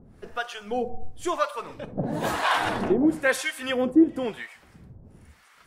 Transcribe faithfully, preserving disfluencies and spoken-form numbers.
Faites pas de jeu de mots sur votre nom. Les moustachus finiront-ils tondus?